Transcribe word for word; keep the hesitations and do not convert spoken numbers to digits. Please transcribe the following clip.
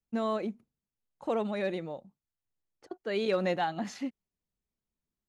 のい衣よりも、ちょっといいお値段がし